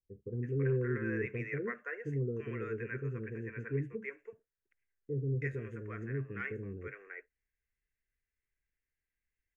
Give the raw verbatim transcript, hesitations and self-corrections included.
Eh, Por ejemplo, Por lo ejemplo, de lo de dividir dividir pantallas, pantallas, como lo de como tener lo de dos tener dos aplicaciones al aplicaciones al mismo mismo tiempo, tiempo, eso no se eso puede no se hacer en puede un hacer en un iPhone, pero iPhone, en un pero en un iPhone